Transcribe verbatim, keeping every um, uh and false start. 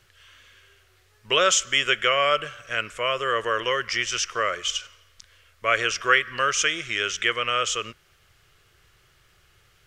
Blessed be the God and Father of our Lord Jesus Christ. By his great mercy, he has given us a